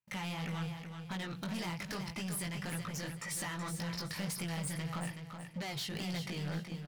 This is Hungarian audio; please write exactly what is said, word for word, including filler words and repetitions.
kájáról, hanem a világ top tíz zenekara között számon tartott fesztiválzenekar belső életéről,